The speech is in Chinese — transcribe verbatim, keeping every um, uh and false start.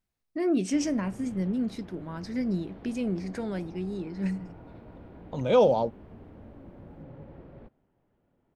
那你这是拿自己的命去赌吗？就是你，毕竟你是中了一个亿，就是哦，没有啊，